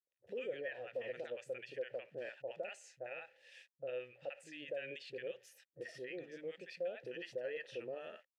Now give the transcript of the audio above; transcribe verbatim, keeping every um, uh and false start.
Prügeln hat, was dann nicht wiederkommt. Auch das ja, ähm, hat sie dann nicht genutzt. Deswegen diese Möglichkeit will ich da jetzt schon mal